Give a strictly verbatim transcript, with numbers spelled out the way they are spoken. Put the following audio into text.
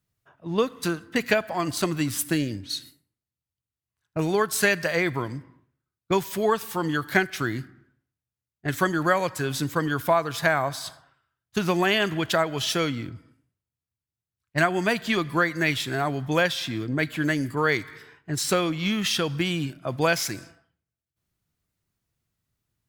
look to pick up on some of these themes. Now, the Lord said to Abram, "Go forth from your country and from your relatives and from your father's house to the land which I will show you. And I will make you a great nation, and I will bless you and make your name great, and so you shall be a blessing.